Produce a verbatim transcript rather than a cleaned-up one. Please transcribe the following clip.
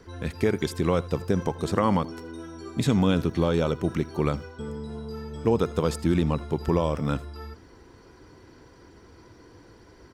ehk kergesti loetav tempokas raamat, mis on mõeldud laiale publikule. Loodetavasti ülimalt populaarne.